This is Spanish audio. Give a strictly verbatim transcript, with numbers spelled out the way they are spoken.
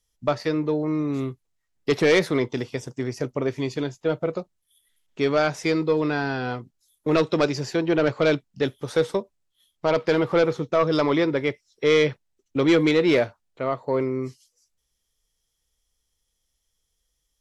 va siendo un... De hecho es una inteligencia artificial por definición el sistema experto, que va haciendo una, una automatización y una mejora del, del proceso para obtener mejores resultados en la molienda, que es, es lo mío en minería. Trabajo en...